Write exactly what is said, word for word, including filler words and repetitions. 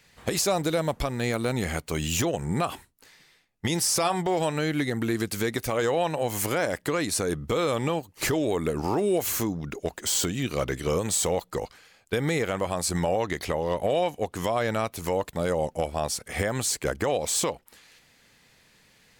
Hejsan Dilemma-panelen, jag heter Jonna. Min sambo har nyligen blivit vegetarian och vräker i sig bönor, kål, raw food och syrade grönsaker. Det är mer än vad hans mage klarar av och varje natt vaknar jag av hans hemska gaser.